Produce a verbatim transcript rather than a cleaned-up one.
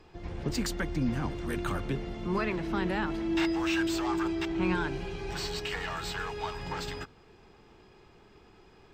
What's he expecting now? Red carpet? I'm waiting to find out. Warship Sovereign. Hang on. This is K R zero one requesting...